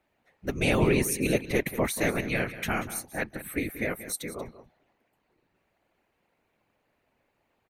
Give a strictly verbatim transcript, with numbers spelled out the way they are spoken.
The mayor is elected for seven-year terms at the Free Fair Festival.